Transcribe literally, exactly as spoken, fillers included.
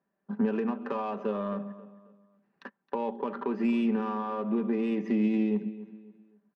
mi alleno a casa, ho qualcosina, due pesi,